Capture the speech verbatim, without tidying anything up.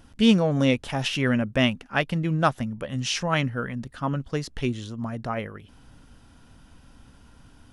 Being only a cashier in a bank, I can do nothing but enshrine her in the commonplace pages of my diary.